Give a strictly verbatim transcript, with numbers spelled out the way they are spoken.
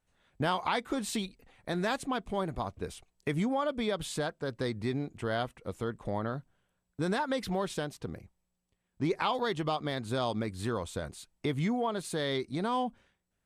Now, I could see, and that's my point about this. If you want to be upset that they didn't draft a third corner, then that makes more sense to me. The outrage about Manziel makes zero sense. If you want to say, you know,